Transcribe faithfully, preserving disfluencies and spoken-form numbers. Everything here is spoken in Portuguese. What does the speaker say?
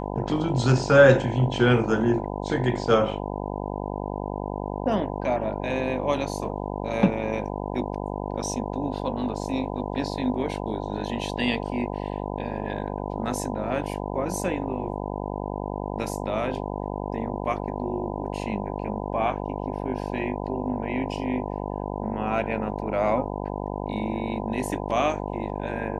Tem tudo dezessete, vinte anos ali. Não sei o que que você acha. Então, cara, é, olha só, é, eu, assim, tu falando assim, eu penso em duas coisas. A gente tem aqui é, na cidade, quase saindo da cidade, tem o Parque do Utinga, que é um parque que foi feito no meio de uma área natural. E nesse parque é,